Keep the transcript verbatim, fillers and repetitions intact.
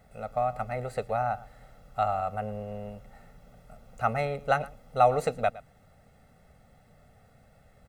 แล้วก็ทำให้รู้สึกว่าเอ่อมันทำให้ร่างเรารู้สึกแบบ